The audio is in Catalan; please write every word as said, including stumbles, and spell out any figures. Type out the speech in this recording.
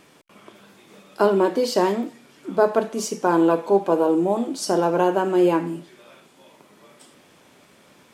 El mateix any va participar en la Copa del Món celebrada a Miami.